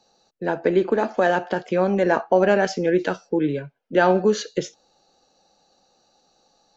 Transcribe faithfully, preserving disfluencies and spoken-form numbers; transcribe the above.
La película fue adaptación de la obra La señorita Julia, de Auguste St.